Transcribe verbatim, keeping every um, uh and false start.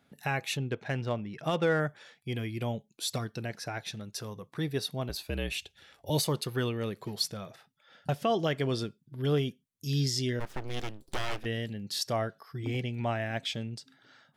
action depends on the other. You know, you don't start the next action until the previous one is finished. All sorts of really, really cool stuff. I felt like it was a really easier for me to dive in and start creating my actions